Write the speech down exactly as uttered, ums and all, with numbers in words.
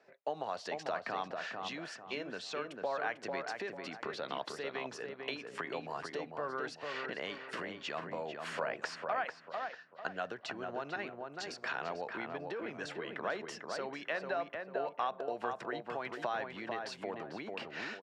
Omaha Steaks dot com. Juice in the search bar activates fifty percent off savings and eight free Omaha Steak burgers and eight free Jumbo Franks. All right, another two in one night, which is kind of what we've been doing this week, right? So we end up up over three point five units for the week.